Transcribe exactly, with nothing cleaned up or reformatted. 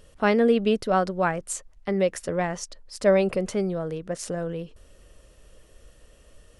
Finally beat well the whites and mix the rest, stirring continually but slowly.